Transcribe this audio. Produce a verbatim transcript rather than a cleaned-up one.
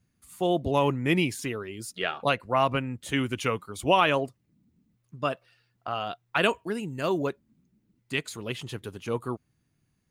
full-blown mini-series yeah. like Robin to The Joker's Wild. But uh, I don't really know what Dick's relationship to the Joker